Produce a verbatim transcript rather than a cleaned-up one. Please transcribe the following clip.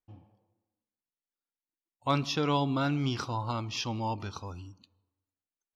آنچه را من می‌خواهم شما بخواهید.